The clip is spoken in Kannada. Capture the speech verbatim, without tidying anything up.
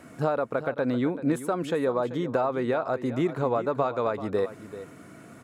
ನಿರ್ಧಾರ ಪ್ರಕಟಣೆಯು ನಿಸ್ಸಂಶಯವಾಗಿ ದಾವೆಯ ಅತಿ ದೀರ್ಘವಾದ ಭಾಗವಾಗಿದೆ.